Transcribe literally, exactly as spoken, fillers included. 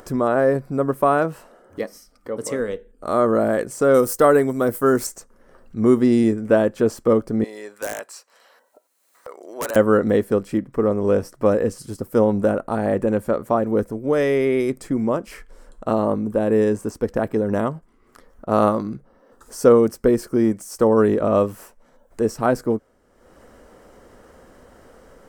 To my number five? Yes, go Let's for hear it. it. All right. So starting with my first movie that just spoke to me, that whatever, it may feel cheap to put on the list, but it's just a film that I identified with way too much. Um, that is The Spectacular Now. Um, so it's basically the story of this high school